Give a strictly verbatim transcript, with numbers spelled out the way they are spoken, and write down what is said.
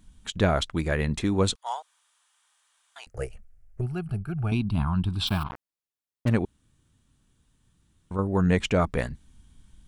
dust we got into was all lightly. We lived a good way down to the south, and it was were mixed up in.